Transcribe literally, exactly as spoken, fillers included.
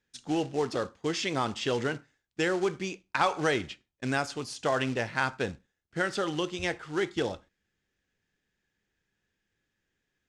school boards are pushing on children, there would be outrage. And that's what's starting to happen. Parents are looking at curricula.